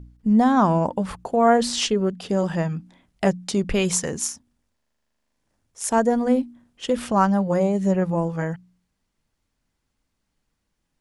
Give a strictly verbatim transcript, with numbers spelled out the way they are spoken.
Now, of course, she would kill him at two paces. Suddenly, she flung away the revolver.